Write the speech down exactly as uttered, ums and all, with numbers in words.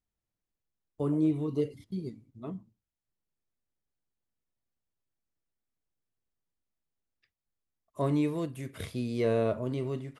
Au niveau des prix, non? Au niveau du prix, euh, au niveau du